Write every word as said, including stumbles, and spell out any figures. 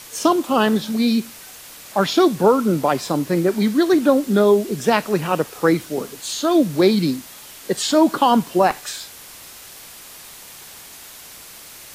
Sometimes we are so burdened by something that we really don't know exactly how to pray for it. It's so weighty. It's so complex.